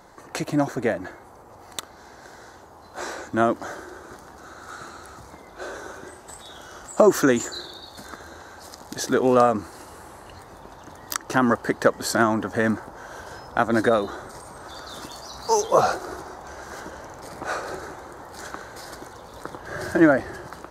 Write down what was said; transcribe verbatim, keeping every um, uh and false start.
kicking off again. No. Hopefully this little um, camera picked up the sound of him having a go. Oh. Anyway,